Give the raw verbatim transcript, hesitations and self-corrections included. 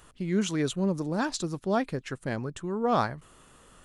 He usually is one of the last of the flycatcher family to arrive.